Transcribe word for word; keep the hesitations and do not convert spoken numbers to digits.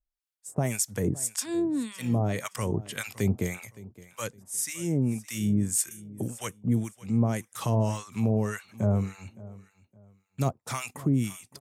science-based mm. in my approach and thinking, but seeing these, what you would might call more um, not concrete